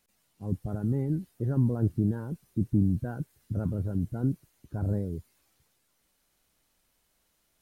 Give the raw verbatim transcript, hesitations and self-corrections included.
El parament és emblanquinat i pintat representant carreus.